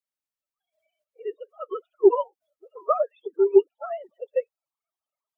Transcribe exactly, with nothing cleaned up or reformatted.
It is a public school, large degree in scientific